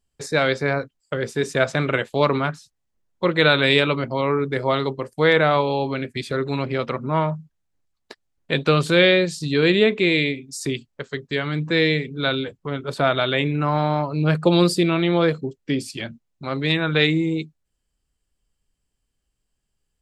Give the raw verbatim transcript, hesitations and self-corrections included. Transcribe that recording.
se- a veces, a veces se hacen reformas porque la ley a lo mejor dejó algo por fuera o benefició a algunos y a otros no. Entonces, yo diría que sí, efectivamente, la, le- pues, o sea, la ley no, no es como un sinónimo de justicia. Más bien la ley,